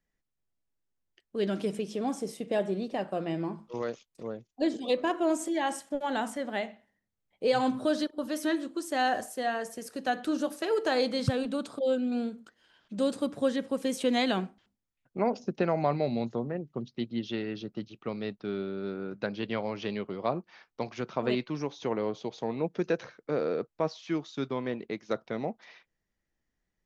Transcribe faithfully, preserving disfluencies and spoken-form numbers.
Oui, donc effectivement, c'est super délicat quand même, hein. Ouais, ouais. Oui, je n'aurais pas pensé à ce point-là, c'est vrai. Et en projet professionnel, du coup, c'est c'est- c'est ce que tu as toujours fait ou tu as déjà eu d'autres hum, d'autres projets professionnels? Non, c'était normalement mon domaine. Comme je t'ai dit, j'ai, j'étais diplômé de, d'ingénieur en génie rural. Donc, je Oui. travaillais toujours sur les ressources en eau, peut-être euh, pas sur ce domaine exactement,